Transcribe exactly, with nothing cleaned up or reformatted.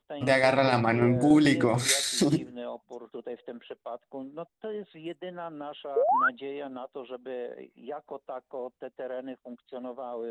Te agarra la mano en público. Dziwny opór tutaj w tym przypadku. No to jest jedyna nasza nadzieja na to, żeby jako tako te tereny funkcjonowały.